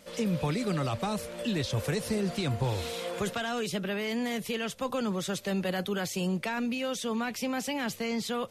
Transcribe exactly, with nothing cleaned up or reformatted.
En Polígono La Paz les ofrece el tiempo. Pues para hoy se prevén cielos poco nubosos, temperaturas sin cambios o máximas en ascenso